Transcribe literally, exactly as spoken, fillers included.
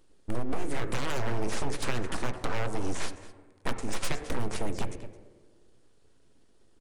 You leave your guy when he's trying to collect all these, at these checkpoints and get